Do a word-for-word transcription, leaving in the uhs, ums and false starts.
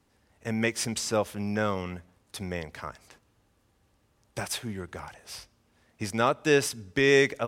and makes himself known to mankind. That's who your God is. He's not this big